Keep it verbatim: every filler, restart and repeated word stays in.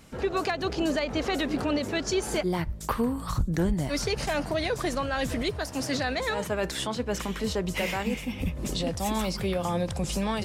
Le plus beau cadeau qui nous a été fait depuis qu'on est petit, c'est la cour d'honneur. J'ai aussi écrit un courrier au président de la République parce qu'on sait jamais. Hein. Ça va tout changer parce qu'en plus j'habite à Paris. J'attends, est-ce qu'il y aura un autre confinement?